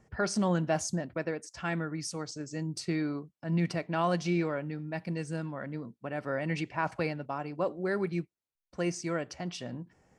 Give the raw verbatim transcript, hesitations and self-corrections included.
personal investment, whether it's time or resources, into a new technology or a new mechanism or a new whatever energy pathway in the body, what where would you place your attention